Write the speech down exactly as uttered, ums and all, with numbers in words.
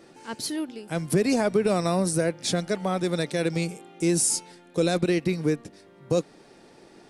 Absolutely. I'm very happy to announce that Shankar Mahadevan Academy is collaborating with Berkeley